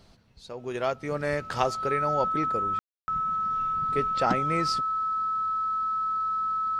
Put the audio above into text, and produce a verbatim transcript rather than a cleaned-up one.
સૌ ગુજરાતીઓને ખાસ કરીને હું અપીલ કરું છું કે ચાઇનીઝ